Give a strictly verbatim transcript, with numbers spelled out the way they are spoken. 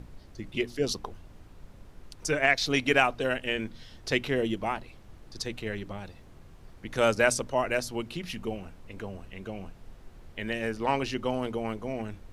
to get physical, to actually get out there and take care of your body, to take care of your body, because that's the part, that's what keeps you going and going and going. And as long as you're going, going, going,